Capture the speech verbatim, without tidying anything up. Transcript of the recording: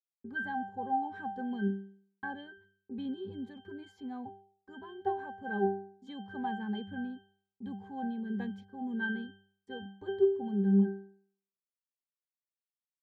गोजाम खरंआव हाबदोंमोन आरो बिनि इन्जुरफोरनि सिङाव गोबां दावहाफोराव जिउ खोमाजानायफोरनि दुखुनि मोन्दांथिखौ नुनानै जोबोद दुखु मोनदोंमोन।